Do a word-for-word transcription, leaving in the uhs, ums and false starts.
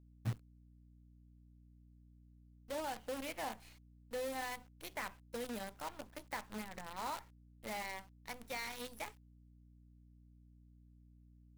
Đúng rồi, tôi biết rồi. Tôi, uh, cái tập, tôi nhớ có một cái tập nào đó là anh trai Jack